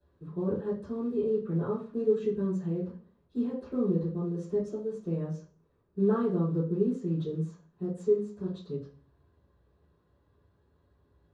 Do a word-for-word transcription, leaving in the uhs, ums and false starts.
Before it had torn the apron off Widow Chupin's head, he had thrown it upon the steps of the stairs. Neither of the police agents had since touched it.